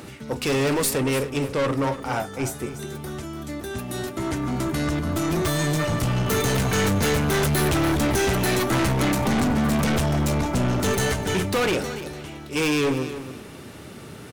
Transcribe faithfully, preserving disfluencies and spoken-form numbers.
o que debemos tener en torno a este tema. Victoria, eh,